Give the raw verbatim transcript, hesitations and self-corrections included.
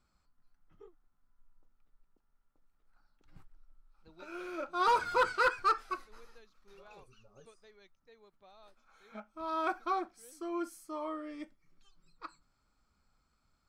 The windows blew out, the windows blew out nice. But they were they were barred. They were, oh, I'm so sorry.